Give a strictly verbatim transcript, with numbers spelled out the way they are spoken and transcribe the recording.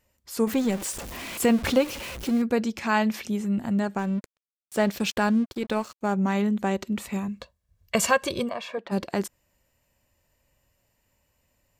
So wie jetzt. Sein Blick ging über die kahlen Fliesen an der Wand. Sein Verstand jedoch war meilenweit entfernt. Es hatte ihn erschüttert, als